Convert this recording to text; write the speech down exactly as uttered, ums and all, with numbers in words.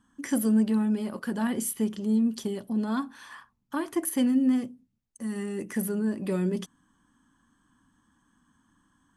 Kızını görmeye o kadar istekliyim ki ona artık seninle e, kızını görmek